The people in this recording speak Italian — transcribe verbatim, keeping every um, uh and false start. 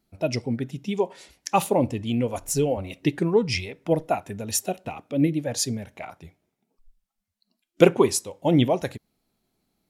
vantaggio competitivo a fronte di innovazioni e tecnologie portate dalle start-up nei diversi mercati. Per questo, ogni volta che